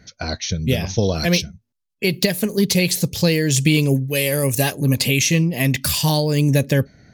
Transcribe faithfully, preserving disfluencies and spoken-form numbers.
action yeah. than a full action. I mean, it definitely takes the players being aware of that limitation and calling that their